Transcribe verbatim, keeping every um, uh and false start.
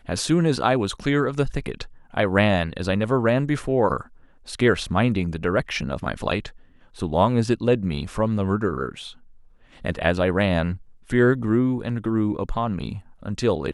As soon as I was clear of the thicket, I ran as I never ran before, scarce minding the direction of my flight, so long as it led me from the murderers. And as I ran, fear grew and grew upon me, until it